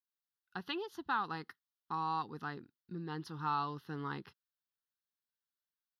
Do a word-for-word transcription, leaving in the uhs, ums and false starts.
I think it's about like art with like mental health and like